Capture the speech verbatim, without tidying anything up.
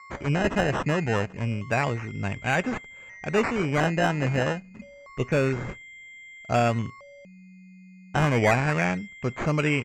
And then I tried to snowboard, and that was a nightmare. I just, I basically ran down the hill, because, um, I don't know why I ran, but somebody